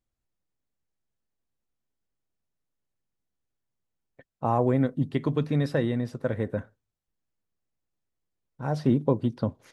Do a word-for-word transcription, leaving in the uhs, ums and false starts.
Ah, bueno, ¿y qué cupo tienes ahí en esa tarjeta? Ah, sí, poquito.